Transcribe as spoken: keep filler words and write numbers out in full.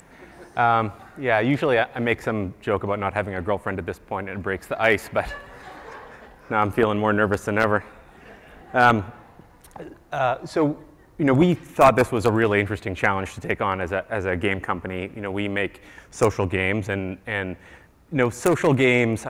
Um, yeah, usually I, I make some joke about not having a girlfriend at this point and it breaks the ice, but now I'm feeling more nervous than ever. Um, uh, so, you know, we thought this was a really interesting challenge to take on as a, as a game company. You know, we make social games, and, and you know, social games